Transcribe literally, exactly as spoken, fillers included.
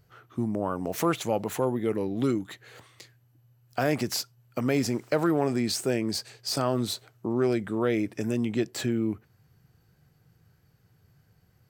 who mourn. Well, first of all, before we go to Luke, I think it's amazing. Every one of these things sounds really great. And then you get to